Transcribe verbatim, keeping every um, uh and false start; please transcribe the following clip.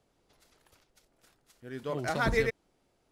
Njëri dog. Hij gaat hier.